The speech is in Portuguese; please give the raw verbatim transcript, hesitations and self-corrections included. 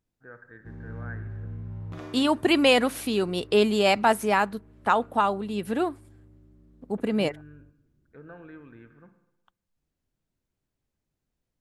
Eu acredito eu a isso. E o primeiro filme, ele é baseado tal qual o livro? O primeiro. Hum, eu não li o livro,